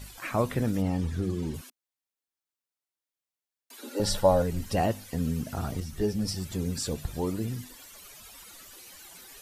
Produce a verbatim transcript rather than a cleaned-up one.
how can a man who is this far in debt and uh, his business is doing so poorly